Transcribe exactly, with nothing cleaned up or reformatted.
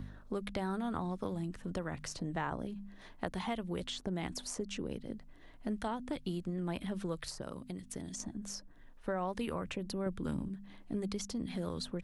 looked down on all the length of the Rexton Valley, at the head of which the manse was situated, and thought that Eden might have looked so in its innocence, for all the orchards were abloom, and the distant hills were